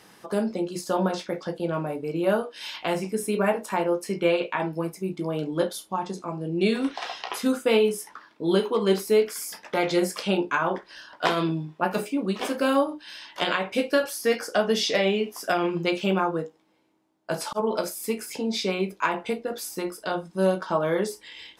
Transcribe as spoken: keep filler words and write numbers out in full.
Welcome. Thank you so much for clicking on my video. As you can see by the title, today I'm going to be doing lip swatches on the new Too Faced liquid lipsticks that just came out um, like a few weeks ago, and I picked up six of the shades. Um, they came out with a total of sixteen shades. I picked up six of the colors